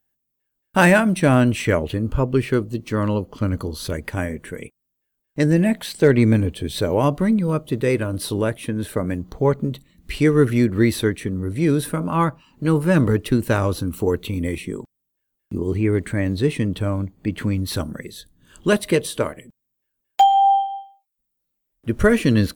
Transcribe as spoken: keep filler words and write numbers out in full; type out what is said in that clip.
Hi, I'm John Shelton, publisher of the Journal of Clinical Psychiatry. In the next thirty minutes or so, I'll bring you up to date on selections from important peer-reviewed research and reviews from our November two thousand fourteen issue. You will hear a transition tone between summaries. Let's get started. Depression is